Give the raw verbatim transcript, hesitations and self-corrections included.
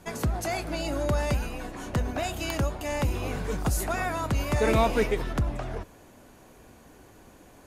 Kurang ngopi.